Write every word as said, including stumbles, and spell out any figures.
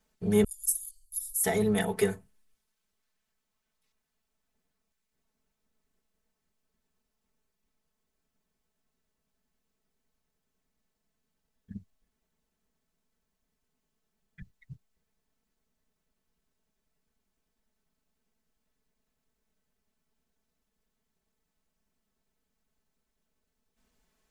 بيبقى بحث علمي او كده.